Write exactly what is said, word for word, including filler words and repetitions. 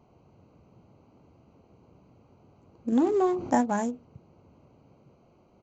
Ну ну давай.